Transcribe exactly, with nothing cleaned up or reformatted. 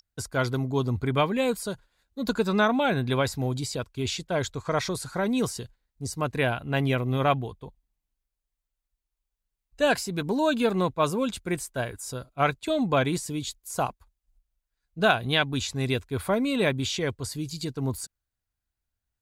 С каждым годом прибавляются. Ну так это нормально для восьмого десятка. Я считаю, что хорошо сохранился, несмотря на нервную работу. Так себе блогер, но позвольте представиться. Артем Борисович Цап. Да, необычная редкая фамилия, обещаю посвятить этому ц...